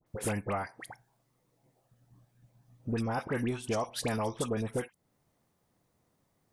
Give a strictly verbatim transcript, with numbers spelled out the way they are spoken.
when tracked. The MapReduce jobs can also benefit